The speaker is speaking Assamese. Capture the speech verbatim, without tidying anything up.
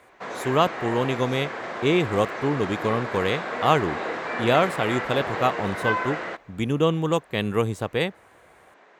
চুৰাট পৌৰ নিগমে এই হ্ৰদটোৰ নৱীকৰণ কৰে আৰু ইয়াৰ চাৰিওফালে থকা অঞ্চলটোক বিনোদনমূলক কেন্দ্ৰ হিচাপে